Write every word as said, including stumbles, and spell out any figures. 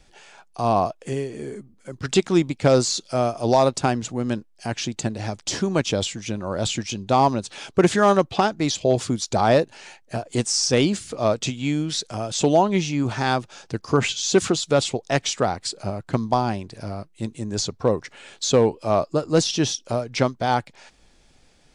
Uh, particularly because uh, a lot of times women actually tend to have too much estrogen or estrogen dominance. But if you're on a plant-based whole foods diet, uh, it's safe uh, to use uh, so long as you have the cruciferous vegetable extracts uh, combined uh, in, in this approach. So uh, let, let's just uh, jump back.